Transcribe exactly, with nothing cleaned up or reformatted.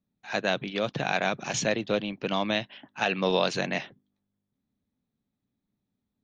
ادبیات عرب اثری داریم به نام الموازنه.